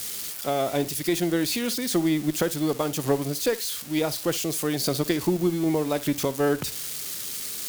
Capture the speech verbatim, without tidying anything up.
uh, identification very seriously. So we, we try to do a bunch of robustness checks. We ask questions, for instance, okay, who will be more likely to avert